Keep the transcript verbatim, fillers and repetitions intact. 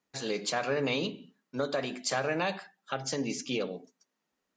Ikasle txarrenei notarik txarrenak jartzen dizkiegu.